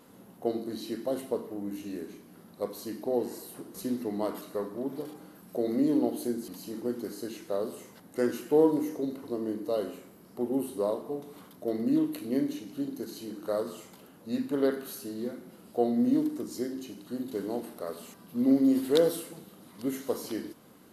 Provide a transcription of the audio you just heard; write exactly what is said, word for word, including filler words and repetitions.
como principais patologias a psicose sintomática aguda, com mil novecentos e cinquenta e seis casos, transtornos comportamentais por uso de álcool, com mil quinhentos e trinta e cinco casos, e epilepsia, com mil trezentos e trinta e nove casos. No universo dos pacientes